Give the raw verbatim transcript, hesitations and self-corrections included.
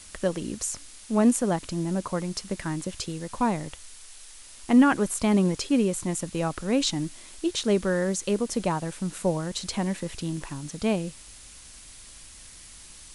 the leaves when selecting them according to the kinds of tea required. And notwithstanding the tediousness of the operation, each laborer is able to gather from four to ten or fifteen pounds a day.